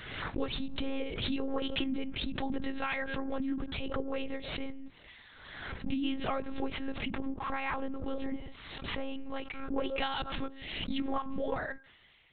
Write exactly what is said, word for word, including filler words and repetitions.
what he did. He awakened in people the desire for one who would take away their sins. These are the voices of people who cry out in the wilderness, saying, like, wake up, you want more.